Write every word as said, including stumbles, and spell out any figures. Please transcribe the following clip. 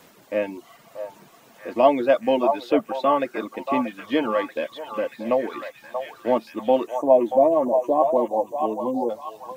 and as long as that bullet is supersonic, it'll continue to generate that that noise. Once the bullet slows down, that shock wave will